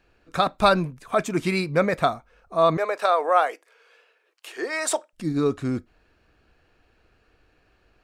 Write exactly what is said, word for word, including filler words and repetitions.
가판 활주로 길이 몇 메타, 어, 몇 메타, right. 계속 그, 그